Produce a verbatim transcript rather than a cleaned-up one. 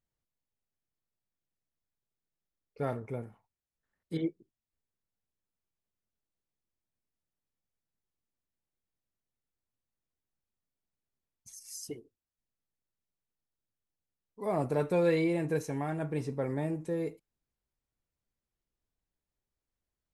Claro, claro. Y sí, bueno, trato de ir entre semana principalmente.